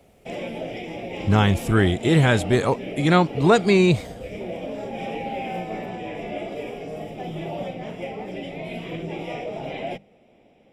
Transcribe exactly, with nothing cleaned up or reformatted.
nine three. It has been... Oh, you know, let me...